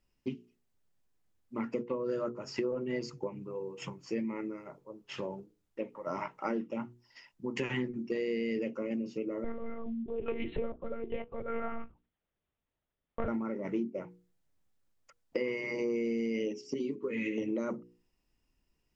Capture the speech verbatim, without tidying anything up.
¿sí? Más que todo de vacaciones, cuando son semanas, cuando son temporadas altas. Mucha gente de acá de Venezuela agarra un vuelo y se va para allá, para, para Margarita. Eh, sí, pues la